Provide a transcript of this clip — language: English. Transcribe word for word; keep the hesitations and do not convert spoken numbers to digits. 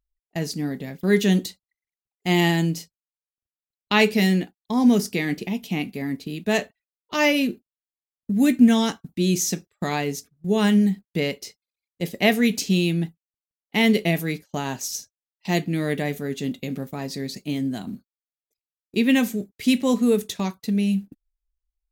as neurodivergent. And I can almost guarantee, I can't guarantee, but I would not be surprised one bit if every team and every class had neurodivergent improvisers in them. Even if people who have talked to me